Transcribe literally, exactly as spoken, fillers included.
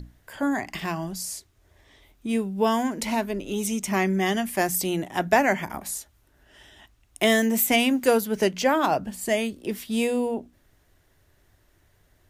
current house, you won't have an easy time manifesting a better house. And the same goes with a job. Say if you